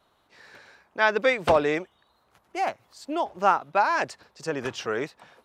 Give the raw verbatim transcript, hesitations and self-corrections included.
Now the boot volume, yeah, it's not that bad to tell you the truth,